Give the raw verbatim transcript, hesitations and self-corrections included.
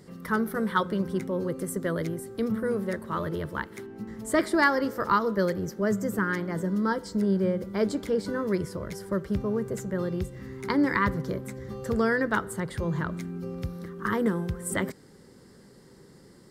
come from helping people with disabilities improve their quality of life. Sexuality for All Abilities was designed as a much-needed educational resource for people with disabilities and their advocates to learn about sexual health. I know sex